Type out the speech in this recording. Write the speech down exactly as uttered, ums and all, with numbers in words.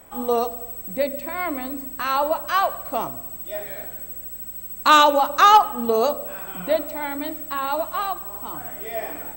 outlook determines our outcome. Yes. Our outlook uh-huh. determines our outcome. Yeah.